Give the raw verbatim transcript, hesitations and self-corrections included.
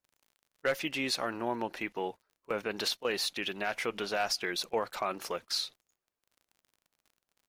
Refugees are normal people who have been displaced due to natural disasters or conflicts.